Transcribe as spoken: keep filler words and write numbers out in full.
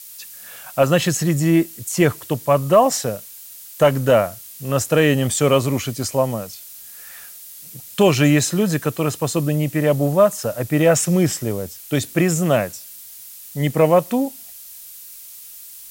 А значит, среди тех, кто поддался тогда настроением все разрушить и сломать, тоже есть люди, которые способны не переобуваться, а переосмысливать, то есть признать неправоту